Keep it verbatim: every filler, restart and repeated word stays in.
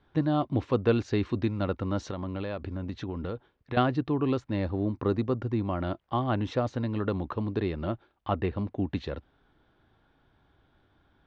ലഫ്റ്റന മുഫദ്ദൽ സൈഫുദ്ദീൻ നടത്തുന്ന ശ്രമങ്ങളെ അഭിനന്ദിച്ചുകൊണ്ട് രാജ്യത്തോടുള്ള സ്നേഹവും പ്രതിബദ്ധതയുമാണ് ആ അനുശാസനങ്ങളുടെ മുഖമുദ്രയെന്ന് അദ്ദേഹം കൂട്ടിച്ചേർത്തു.